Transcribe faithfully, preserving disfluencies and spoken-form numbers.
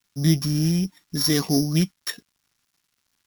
Buddy zéro huit